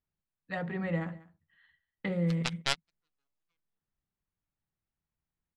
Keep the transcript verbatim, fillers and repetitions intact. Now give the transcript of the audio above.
La primera, eh,